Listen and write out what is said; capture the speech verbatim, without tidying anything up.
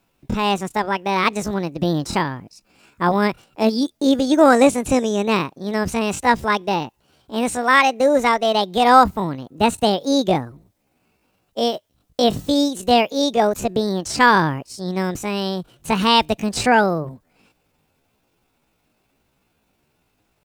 past and stuff like that. I just wanted to be in charge. I want, uh, you, either you going to listen to me or not. You know what I'm saying? Stuff like that. And it's a lot of dudes out there that get off on it. That's their ego. It it feeds their ego to be in charge. You know what I'm saying? To have the control.